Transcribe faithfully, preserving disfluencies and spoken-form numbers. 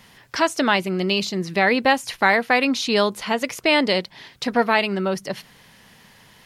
Customizing the nation's very best firefighting shields has expanded to providing the most effective